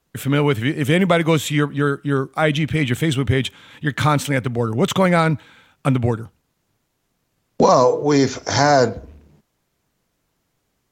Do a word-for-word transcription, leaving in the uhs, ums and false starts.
you're familiar with. If, you, if anybody goes to your, your, your I G page, your Facebook page, you're constantly at the border. What's going on on the border? Well, we've had